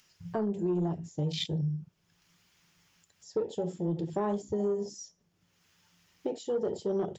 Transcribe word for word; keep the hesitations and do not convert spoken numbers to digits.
and relaxation. Switch off all devices. Make sure that you're not